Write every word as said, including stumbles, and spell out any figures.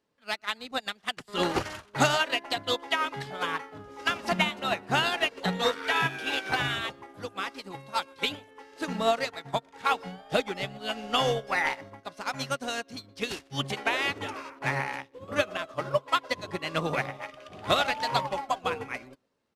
รายการนี้เพื่อนนำท่านสู่เคอเด็กจะตูบจอมขลาดนำแสดงโดยเคอเด็กจะตูบจอมขี้ขลาดลูกหมาที่ถูกทอดทิ้งซึ่งเมื่อเรียกไปพบเข้าเธออยู่ในเมืองโนแวร์กับสามีของเธอที่ชื่ออูชินแบกแต่เรื่องน่าขนลุกมักจะเกิดขึ้นในโนแวร์เธอจะต้องปกป้องบ้านใหม่